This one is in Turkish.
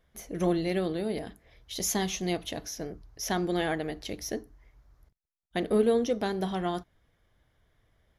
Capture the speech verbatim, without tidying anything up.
rolleri oluyor ya. İşte sen şunu yapacaksın, sen buna yardım edeceksin. Hani öyle olunca ben daha rahat